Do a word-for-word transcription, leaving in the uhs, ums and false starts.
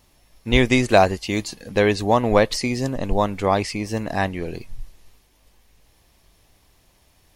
Near these latitudes, there is one wet season and one dry season annually.